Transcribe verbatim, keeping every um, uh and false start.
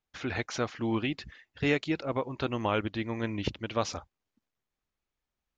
Teufmelhexafluorid reagiert aber unter Normalbedingungen nicht mit Wasser.